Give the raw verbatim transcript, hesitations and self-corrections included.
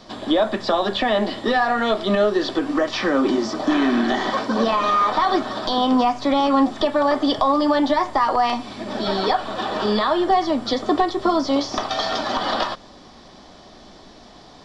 Yep, it's all the trend. Yeah, I don't know if you know this, but retro is in. Yeah, that was in yesterday when Skipper was the only one dressed that way. Yep. Now you guys are just a bunch of posers.